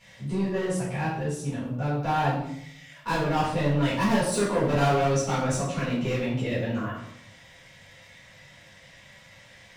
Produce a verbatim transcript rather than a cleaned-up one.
do this, I got this, you know, da da. And I would often, like, I had a circle, but I would always find myself trying to give and give and not